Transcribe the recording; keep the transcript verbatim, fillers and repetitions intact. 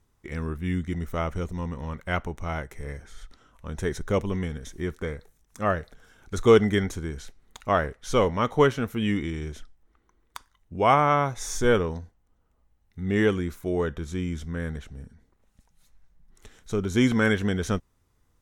and review. Give me five health moment on Apple Podcasts. Only takes a couple of minutes, if that. All right, let's go ahead and get into this. All right, so my question for you is, why settle merely for disease management? So disease management is something